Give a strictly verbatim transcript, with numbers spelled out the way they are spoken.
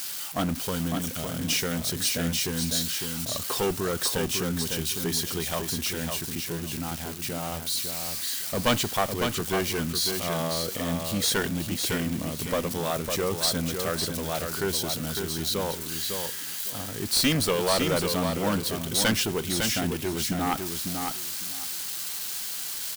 unemployment, unemployment uh, insurance uh, extensions, extensions uh, COBRA extension, which is basically health insurance for people who do not have jobs, a bunch of popular provisions, uh, and he certainly became uh, the butt of a lot of jokes and the target of a lot of criticism as a result. Uh, it seems, though, a lot of that is unwarranted. Essentially what he was trying to do was not